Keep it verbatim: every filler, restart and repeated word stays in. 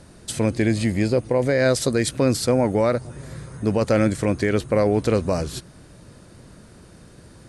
As fronteiras de divisa, a prova é essa da expansão agora do Batalhão de Fronteiras para outras bases.